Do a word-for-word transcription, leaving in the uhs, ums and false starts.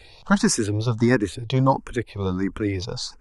Criticisms of the editor do not particularly please us.